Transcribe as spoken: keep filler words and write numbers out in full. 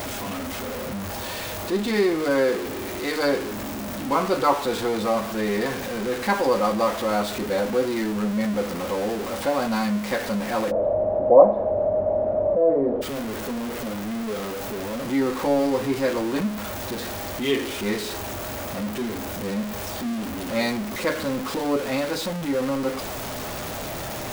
Did you, uh, Eva, one of the doctors who was on there, uh, a couple that I'd like to ask you about, whether you remember them at all, a fellow named Captain Alex. What? Do you recall he had a limp? Just, yes. Yes. I do. Yeah. Mm-hmm. And Captain Claude Anderson, do you remember?